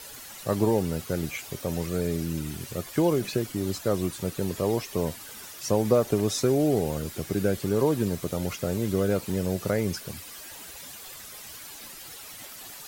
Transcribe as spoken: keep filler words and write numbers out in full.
огромное количество. Там уже и актеры всякие высказываются на тему того, что солдаты ВСУ – это предатели Родины, потому что они говорят не на украинском.